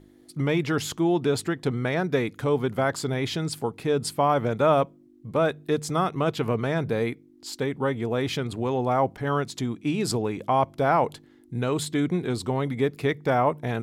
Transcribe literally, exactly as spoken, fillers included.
major school district to mandate COVID vaccinations for kids five and up, but it's not much of a mandate. State regulations will allow parents to easily opt out. No student is going to get kicked out, and